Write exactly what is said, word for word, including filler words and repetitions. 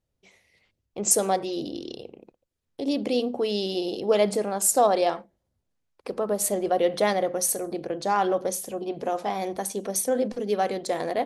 insomma, di i libri in cui vuoi leggere una storia, che poi può essere di vario genere, può essere un libro giallo, può essere un libro fantasy, può essere un libro di vario genere.